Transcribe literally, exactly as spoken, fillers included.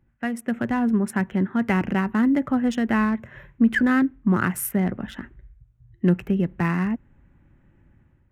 و استفاده از مسکن‌ها در روند کاهش درد میتونن مؤثر باشن. نکته بعد